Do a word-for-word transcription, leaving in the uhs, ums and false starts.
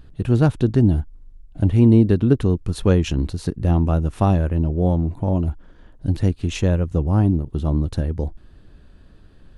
It was after dinner, and he needed little persuasion to sit down by the fire in a warm corner and take his share of the wine that was on the table.